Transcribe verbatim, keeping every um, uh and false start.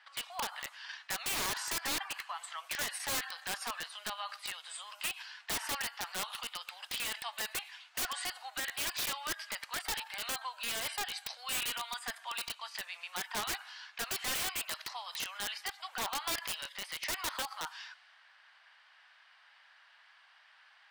წიყვადრე და მე არსად არ მიგვანს რომ ჩვენ საერთოდ დასავლეთს უნდა ვაქციოთ ზურგი, დასავლეთთან გავწყვიტოთ ურთიერთობები და რუსეთს გუბერნიად შეუერთდეთ. ეს არის დემაგოგია, ეს არის ტყუილი, რომელსაც პოლიტიკოსები მიმართავენ და მე ძალიან მინდა გთხოვოთ ჟურნალისტებს, ნუ გავამარტივებთ ესე ჩვენმა ხალხმა